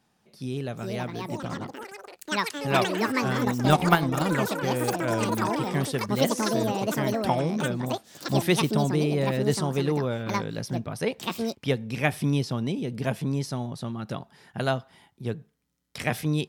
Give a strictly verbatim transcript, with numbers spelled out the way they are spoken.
qui est la variable dépendante. Alors, Alors normalement, euh, normalement, lorsque euh, quelqu'un se blesse, euh, quelqu'un tombe, euh, mon, mon fils est tombé euh, de son vélo euh, la semaine passée, puis il a graffiné son nez, il a graffiné son, son menton. Alors, il a graffiné